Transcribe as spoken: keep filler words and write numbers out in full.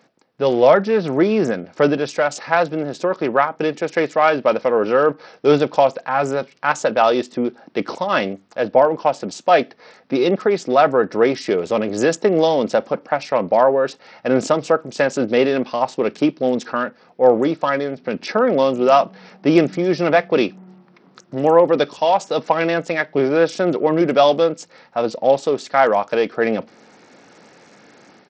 The largest reason for the distress has been historically rapid interest rates rise by the Federal Reserve. Those have caused asset, asset values to decline as borrowing costs have spiked. The increased leverage ratios on existing loans have put pressure on borrowers and in some circumstances made it impossible to keep loans current or refinance maturing loans without the infusion of equity. Moreover, the cost of financing acquisitions or new developments has also skyrocketed, creating a